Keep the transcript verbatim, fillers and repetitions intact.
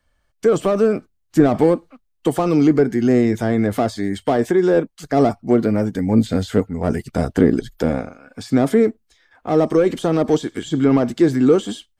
Τέλος πάντων, τι να πω, το Phantom Liberty λέει θα είναι φάση spy thriller. Καλά, μπορείτε να δείτε μόνοι σας, έχουμε βάλει εκεί τα trailers και τα συναφή. Αλλά προέκυψαν από συμπληρωματικές δηλώσεις